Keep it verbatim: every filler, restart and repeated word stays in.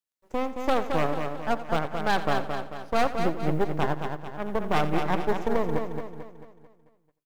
Ten silver upper level, twelve in the top, and the body of the cylinder.